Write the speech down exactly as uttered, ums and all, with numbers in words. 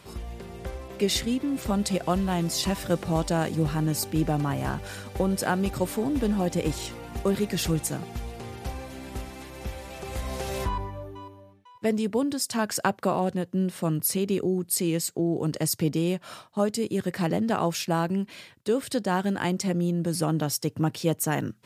Geschrieben von T-Onlines Chefreporter Johannes Bebermeier. Und am Mikrofon bin heute ich, Ulrike Schulze. Wenn die Bundestagsabgeordneten von C D U, C S U und S P D heute ihre Kalender aufschlagen, dürfte darin ein Termin besonders dick markiert sein.